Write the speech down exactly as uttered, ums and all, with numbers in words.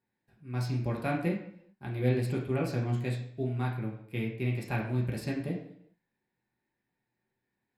más importante. A nivel estructural sabemos que es un macro que tiene que estar muy presente.